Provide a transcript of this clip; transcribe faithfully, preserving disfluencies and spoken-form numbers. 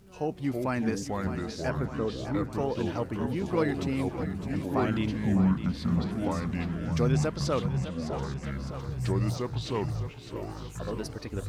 Hope you find this episode useful in helping you grow your team and finding Enjoy this episode. Enjoy this episode. Although this particular